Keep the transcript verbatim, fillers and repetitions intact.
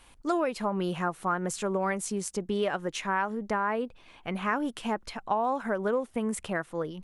Lori told me how fond Mister Lawrence used to be of the child who died and how he kept all her little things carefully.